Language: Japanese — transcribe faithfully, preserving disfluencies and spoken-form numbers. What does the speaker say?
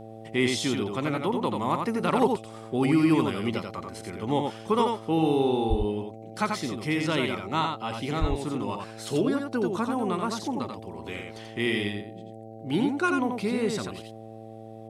えー、市中でお金がどんどん回っていくだろうというような読みだったんですけれども、この各種の経済欄が批判をするのは、そうやってお金を流し込んだところで、えー、民間の経営者の人